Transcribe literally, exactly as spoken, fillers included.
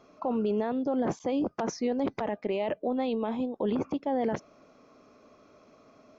combinando las seis pasiones para crear una imagen holística de la salud.